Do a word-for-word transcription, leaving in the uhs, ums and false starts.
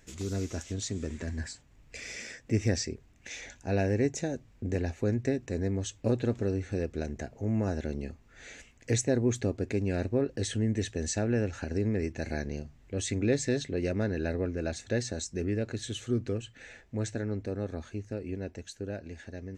de una habitación sin ventanas. Dice así: a la derecha de la fuente tenemos otro prodigio de planta, un madroño. Este arbusto o pequeño árbol es un indispensable del jardín mediterráneo. Los ingleses lo llaman el árbol de las fresas, debido a que sus frutos muestran un tono rojizo y una textura ligeramente